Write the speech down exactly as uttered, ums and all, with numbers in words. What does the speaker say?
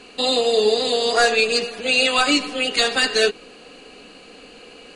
بإثمي وإثمك فتكون